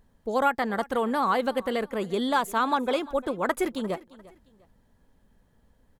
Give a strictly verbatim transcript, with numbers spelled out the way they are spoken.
போராட்டம் நடத்துறோம்னு ஆய்வகத்துல இருக்கிற எல்லா சாமான்களையும் போட்டு உடைச்சிருக்கீங்க.